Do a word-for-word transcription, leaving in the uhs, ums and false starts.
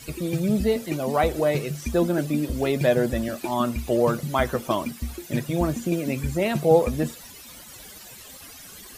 If you use it in the right way, it's still going to be way better than your onboard microphone. And if you want to see an example of this